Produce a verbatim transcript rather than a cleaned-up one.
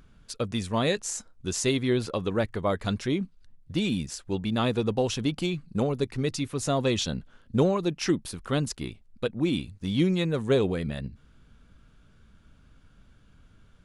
of these riots, the saviors of the wreck of our country, these will be neither the Bolsheviki, nor the Committee for Salvation, nor the troops of Kerensky, but we, the Union of Railwaymen.